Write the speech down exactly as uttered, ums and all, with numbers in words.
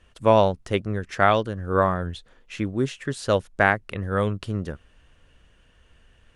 Dval, taking her child in her arms, she wished herself back in her own kingdom.